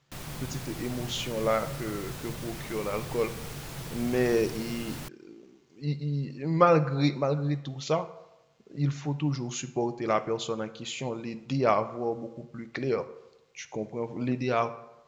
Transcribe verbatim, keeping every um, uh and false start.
petite émotion là que, que procure l'alcool. Mais il, il, il, malgré, malgré tout ça, il faut toujours supporter la personne en question, l'aider à voir beaucoup plus clair. Tu comprends? L'aider à